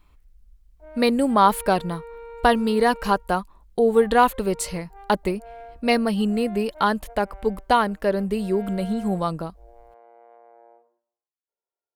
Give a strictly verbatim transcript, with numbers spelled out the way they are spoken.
ਮੈਨੂੰ ਮਾਫ਼ ਕਰਨਾ, ਪਰ ਮੇਰਾ ਖਾਤਾ ਓਵਰਡ੍ਰਾਫਟ ਵਿੱਚ ਹੈ ਅਤੇ ਮੈਂ ਮਹੀਨੇ ਦੇ ਅੰਤ ਤੱਕ ਭੁਗਤਾਨ ਕਰਨ ਦੇ ਯੋਗ ਨਹੀਂ ਹੋਵਾਂਗਾ।